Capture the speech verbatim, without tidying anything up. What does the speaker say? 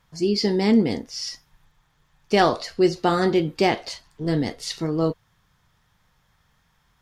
These amendments dealt with bonded debt limits for local